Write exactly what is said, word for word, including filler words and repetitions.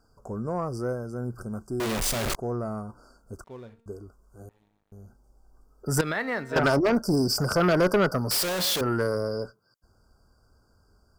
הקולנוע, זה, זה מבחינתי עשה את כל, ה, את כל ההבדל. זה מעניין. זה מעניין כי שניכם העליתם את הנושא של...